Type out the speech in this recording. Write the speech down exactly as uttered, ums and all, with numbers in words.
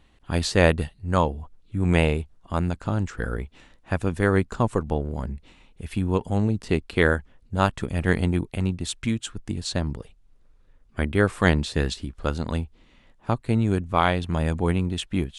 I said, "No, you may, on the contrary, have a very comfortable one, if you will only take care not to enter into any disputes with the assembly." "My dear friend," says he pleasantly, "how can you advise my avoiding disputes?